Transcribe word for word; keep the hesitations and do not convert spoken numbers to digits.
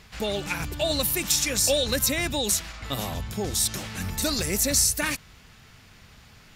Ball app, all the fixtures, all the tables. Oh, Paul Scotland, the latest stats.